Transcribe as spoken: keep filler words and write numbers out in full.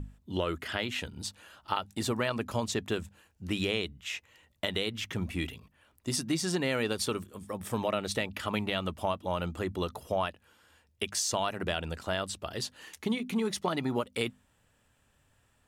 locations uh, is around the concept of the edge and edge computing. This is, this is an area that's sort of, from what I understand, coming down the pipeline and people are quite excited about in the cloud space. Can you can you explain to me what edge